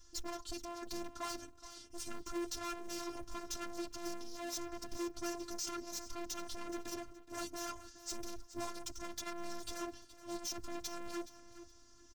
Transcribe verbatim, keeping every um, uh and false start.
Small keyboard in private. If you print on me, I'm a proton weekly. User with the blue plane, you can sign as a proton candidate right now. Simply log into Proton Mail account. Use your Proton Mail.